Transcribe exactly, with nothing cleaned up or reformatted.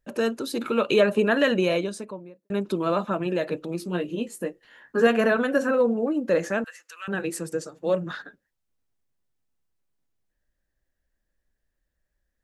parte de tu círculo y al final del día ellos se convierten en tu nueva familia que tú mismo elegiste. O sea que realmente es algo muy interesante si tú lo analizas de esa forma.